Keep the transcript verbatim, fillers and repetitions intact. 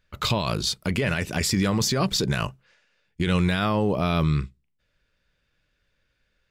a cause. Again, I, I see the almost the opposite now. You know, now um,